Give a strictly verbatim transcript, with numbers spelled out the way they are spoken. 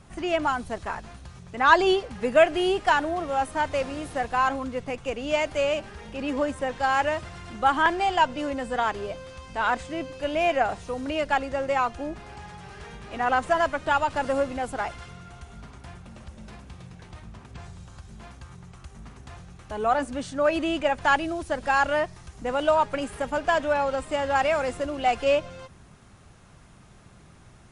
श्री मान सरकार ते नाल ही विगड़दी कानून व्यवस्था ते भी सरकार हुण जिथे घिरी है ते घिरी हुई सरकार बहाने लभदी हुई नजर आ रही है। तां अर्शदीप कलेर श्रोमणी अकाली दल दे आगू इन्हां लफ्ज़ां दा प्रगटावा करदे होए भी नजर आए। तां लॉरेंस बिश्नोई दी गिरफ्तारी नूं सरकार दे वल्लों अपनी सफलता जो है वो दस्सिया जा रहा है और इस नूं लैके